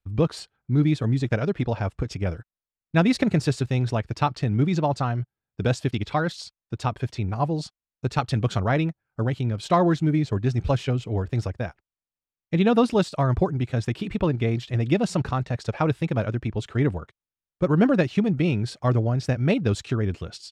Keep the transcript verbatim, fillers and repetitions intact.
books, movies, or music that other people have put together. Now, these can consist of things like the top ten movies of all time, the best fifty guitarists, the top fifteen novels, the top ten books on writing, a ranking of Star Wars movies or Disney Plus shows, or things like that. And you know, those lists are important because they keep people engaged and they give us some context of how to think about other people's creative work. But remember that human beings are the ones that made those curated lists.